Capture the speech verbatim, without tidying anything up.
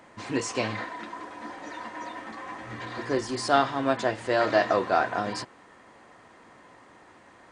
in this game. Because you saw how much I failed at, oh god, oh, you saw